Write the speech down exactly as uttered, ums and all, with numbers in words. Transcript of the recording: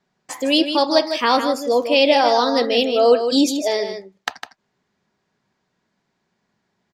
three public houses located along the main road east end.